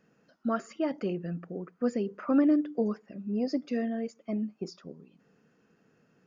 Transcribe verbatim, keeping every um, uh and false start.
Marcia Davenport was a prominent author, music journalist and historian.